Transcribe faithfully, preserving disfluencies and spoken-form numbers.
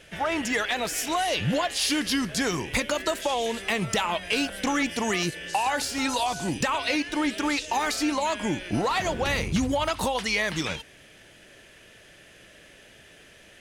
Reindeer and a sleigh. What should you do? Pick up the phone and dial eight three three R C Law Group. Dial eight three three R C Law Group right away. You want to call the ambulance.